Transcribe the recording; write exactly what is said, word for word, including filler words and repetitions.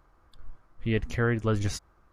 He had carried legislation